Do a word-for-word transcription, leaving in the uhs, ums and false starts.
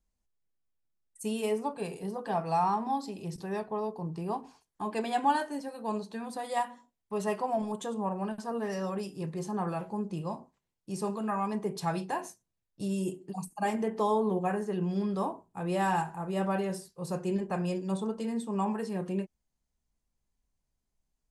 Sí, es lo que, es lo que hablábamos y estoy de acuerdo contigo. Aunque me llamó la atención que cuando estuvimos allá, pues hay como muchos mormones alrededor y, y empiezan a hablar contigo y son con- normalmente chavitas y las traen de todos lugares del mundo. Había, había varias, o sea, tienen también, no solo tienen su nombre, sino tienen